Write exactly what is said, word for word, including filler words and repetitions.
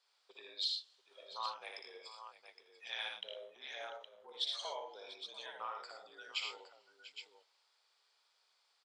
It is non-negative, and uh, we have what is called a linear non-convergential